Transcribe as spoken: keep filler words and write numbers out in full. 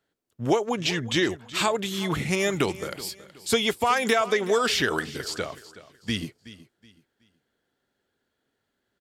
What would you do? How do you handle this? So you find out they were sharing this stuff. The